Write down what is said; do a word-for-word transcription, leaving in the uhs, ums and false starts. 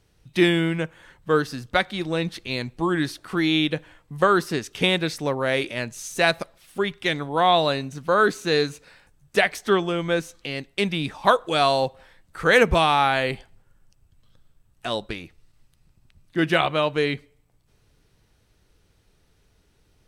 Dune versus Becky Lynch and Brutus Creed versus Candice LeRae and Seth freaking Rollins versus Dexter Lumis and Indy Hartwell, created by L B. Good job, L B.